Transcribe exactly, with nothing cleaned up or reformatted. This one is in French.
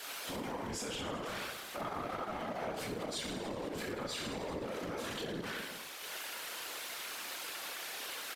ton message à, à, à la fédération, fédération africaine.